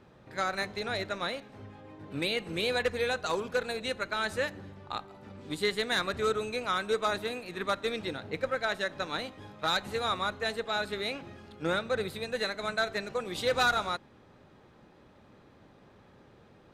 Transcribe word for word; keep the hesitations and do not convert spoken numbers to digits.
කාරණයක් තියෙනවා ඒ තමයි මේ මේ වැඩ පිළිවෙලත් අවුල් කරන විදිහේ ප්‍රකාශ විශේෂයෙන්ම ඇමතිවරුන්ගෙන් ආණ්ඩුවේ පාර්ශවයෙන් ඉදිරිපත් වෙමින් තියෙනවා. එක ප්‍රකාශයක් තමයි රාජ්‍ය සේවා අමාත්‍යාංශ පාර්ශවයෙන් නොවැම්බර් විසි වෙනිදා ජනක බණ්ඩාර තෙන්නකෝන් විශේෂ භාර අමාත්‍ය